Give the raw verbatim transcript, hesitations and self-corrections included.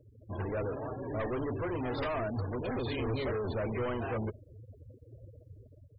together. Uh, when you're putting this on, what you're seeing here is I'm going from the